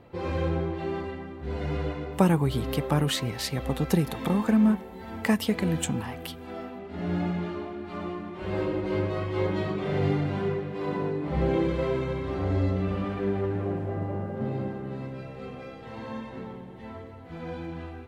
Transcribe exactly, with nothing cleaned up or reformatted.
Παραγωγή και παρουσίαση από το τρίτο πρόγραμμα, Κάτια Καλετσονάκη.